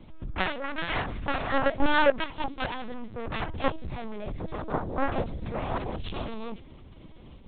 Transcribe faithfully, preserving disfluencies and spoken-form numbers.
Right, well, that's fine. Uh, now, back into Evans for about eight to ten minutes. What is the change?